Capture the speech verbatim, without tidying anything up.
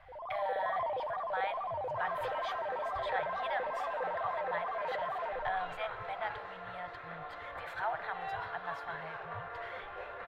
ich würde meinen, sie waren viel chauvinistischer in jeder Beziehung, auch in meinem Geschäft, äh, sehr männerdominiert und wir Frauen haben uns auch anders verhalten. Und